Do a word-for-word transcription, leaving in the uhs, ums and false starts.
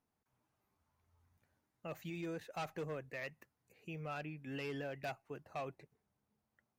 A few years after her death, he married Leila Duckworth Houghton.